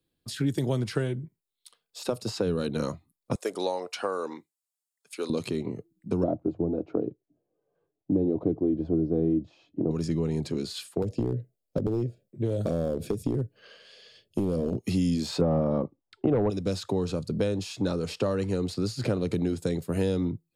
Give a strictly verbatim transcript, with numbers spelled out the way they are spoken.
Who do you think won the trade? It's tough to say right now. I think long term, if you're looking, the Raptors won that trade. Immanuel Quickley, just with his age, you know, what is he going into his fourth year, I believe? Yeah. Uh, fifth year. You know, he's, uh, you know, one of the best scorers off the bench. Now they're starting him. So this is kind of like a new thing for him.